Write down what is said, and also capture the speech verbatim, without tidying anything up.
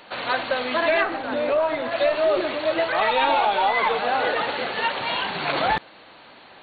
Hasta Vicente subió y usted no.